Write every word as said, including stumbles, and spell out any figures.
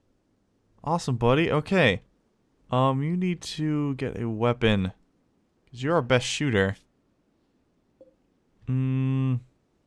Awesome, buddy. Okay. Um, you need to get a weapon. Because you're our best shooter. Hmm.